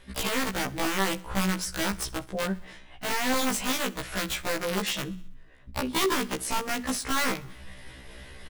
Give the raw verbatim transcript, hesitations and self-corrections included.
cared about Marie, Queen of Scots, before, and I always hated the French Revolution. But you make it seem like a story.